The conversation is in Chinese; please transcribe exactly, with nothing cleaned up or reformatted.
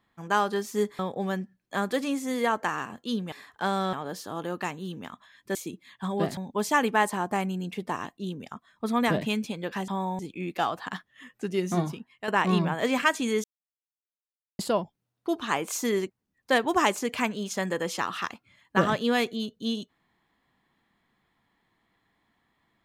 讲到就是呃我们呃最近是要打疫苗呃的时候，流感疫苗的期，然后我从我下礼拜才要带妮妮去打疫苗，我从两天前就开始预告她这件事情、嗯、要打疫苗的、嗯、而且她其实不排斥对不排斥看医生的的小孩，然后因为医医